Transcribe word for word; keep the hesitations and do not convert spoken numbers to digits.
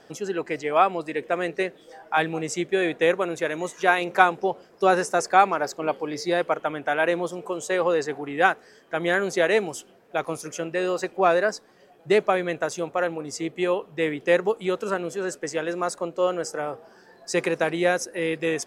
y lo que llevamos directamente al municipio de Viterbo. Anunciaremos ya en campo todas estas cámaras. Con la policía departamental haremos un consejo de seguridad. También anunciaremos la construcción de doce cuadras de pavimentación para el municipio de Viterbo y otros anuncios especiales más con todas nuestras secretarías eh, de despacho.